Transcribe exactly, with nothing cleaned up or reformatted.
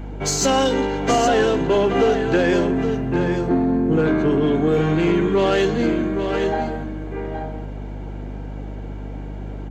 Sung high above the dale, little Willie Riley.